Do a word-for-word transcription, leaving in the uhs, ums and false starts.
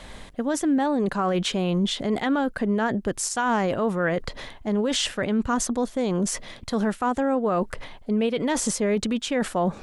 It was a melancholy change, and Emma could not but sigh over it, and wish for impossible things, till her father awoke, and made it necessary to be cheerful.